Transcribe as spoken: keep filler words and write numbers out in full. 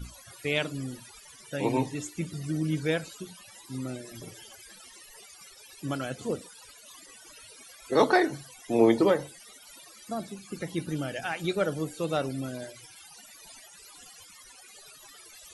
Verne tem uhum. esse tipo de universo, mas, mas não é terror. Ok, muito bem. Pronto, fica aqui a primeira. Ah, e agora vou só dar uma